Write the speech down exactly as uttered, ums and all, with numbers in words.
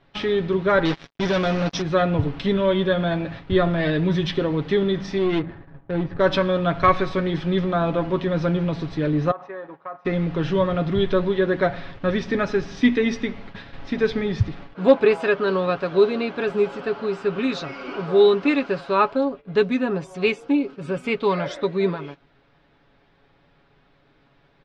наши другари, идеме значи заедно во кино, идеме, имаме музички работилници, искачаме на кафе со нив, нивна, работиме за нивна социјализација, едукација, им укажуваме на другите луѓе дека навистина се сите исти, сите сме исти. Во пресрет на новата година и празниците кои се ближат, волонтерите со апел да бидеме свесни за сето она што го имаме.